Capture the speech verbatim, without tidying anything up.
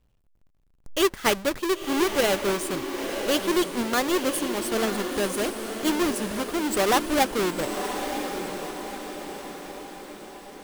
এই খাদ্যখিনি কোনে তৈয়াৰ কৰিছিল? এইখিনি ইমানেই বেছি মছলাযুক্ত যে ই মোৰ জিভাখন জ্বলা পোৰা কৰিব।